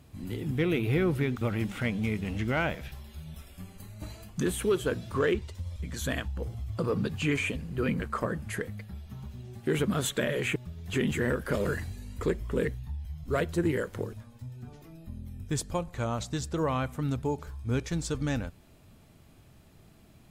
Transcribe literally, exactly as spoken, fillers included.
Billy Hillfield got in Frank Nugent's grave. This was a great example of a magician doing a card trick. Here's a mustache, ginger hair color, click, click, right to the airport. This podcast is derived from the book Merchants of Menace.